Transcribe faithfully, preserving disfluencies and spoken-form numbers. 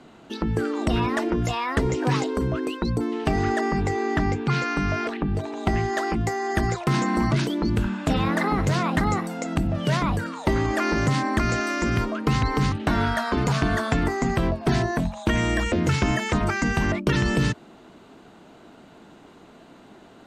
Down, down, right.